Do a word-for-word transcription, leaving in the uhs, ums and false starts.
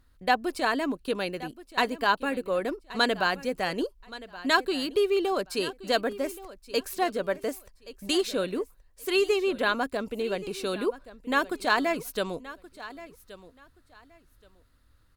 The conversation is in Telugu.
డబ్బు చాలా ముఖ్యమైనది, అది కాపాడుకోవడం మన బాధ్యత అని నాకు ఈటీవీలో వచ్చే జబర్దస్త్, ఎక్స్ట్రా జబర్దస్త్, ఢీ షోలు, శ్రీదేవి డ్రామా కంపెనీ వంటి షోలు నాకు చాలా ఇష్టము.